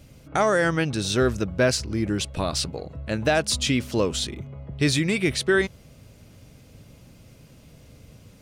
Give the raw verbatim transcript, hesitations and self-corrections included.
Our airmen deserve the best leaders possible, and that's Chief Flosi. His unique experience